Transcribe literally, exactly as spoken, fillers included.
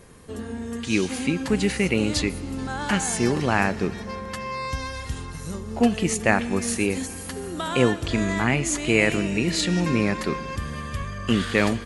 que eu fico diferente a seu lado. Conquistar você é o que mais quero neste momento. Então,